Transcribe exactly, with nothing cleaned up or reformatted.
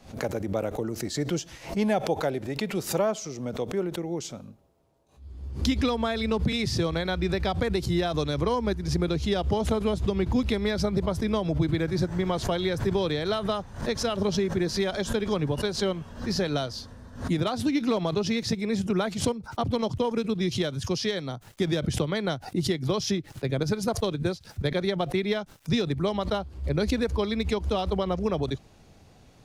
Κατά την παρακολούθησή τους, είναι αποκαλυπτική του θράσους με το οποίο λειτουργούσαν. Κύκλωμα ελληνοποιήσεων έναντι δεκαπέντε χιλιάδων ευρώ με την συμμετοχή απόστρατου αστυνομικού και μιας αντιπαστινόμου που υπηρετεί σε τμήμα ασφαλείας στη Βόρεια Ελλάδα, εξάρθρωσε η Υπηρεσία Εσωτερικών Υποθέσεων της Ελλάς. Η δράση του κυκλώματος είχε ξεκινήσει τουλάχιστον από τον Οκτώβριο του δύο χιλιάδες είκοσι ένα και διαπιστωμένα είχε εκδώσει δεκατέσσερις ταυτότητες, δέκα διαβατήρια, δύο διπλώματα, ενώ είχε διευκολύνει και οκτώ άτομα να βγουν από τη χώρα.